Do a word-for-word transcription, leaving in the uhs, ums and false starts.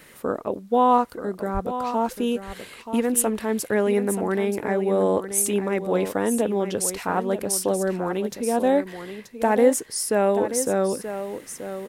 for a walk or grab a coffee. Even sometimes early in the morning, I will see my boyfriend and we'll just have like a slower morning together. That is so, so, so, so